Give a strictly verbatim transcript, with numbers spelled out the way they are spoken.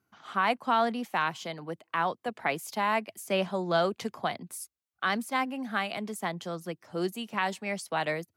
High quality fashion without the price tag. Say hello to Quince. I'm snagging high-end essentials like cozy cashmere sweaters,